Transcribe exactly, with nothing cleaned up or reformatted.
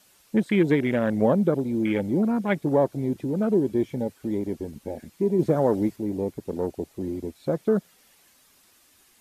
This is eighty-nine point one W E M U, and I'd like to welcome you to another edition of Creative Impact. It is our weekly look at the local creative sector.